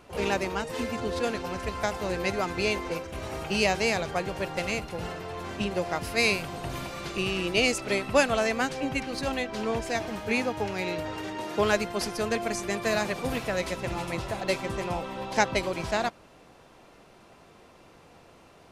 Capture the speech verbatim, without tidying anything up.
En las demás instituciones, como es el caso de Medio Ambiente, I A D, a la cual yo pertenezco, Indocafé y Inespre, bueno, las demás instituciones no se ha cumplido con, el, con la disposición del presidente de la República de que se nos, aumenta, de que se nos categorizara.